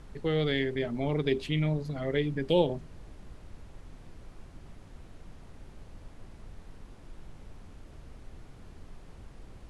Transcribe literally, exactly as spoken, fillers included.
Este juego de, de amor, de chinos, ahora hay de todo.